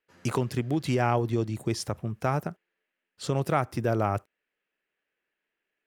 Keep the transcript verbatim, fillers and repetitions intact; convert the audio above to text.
I contributi audio di questa puntata sono tratti dalla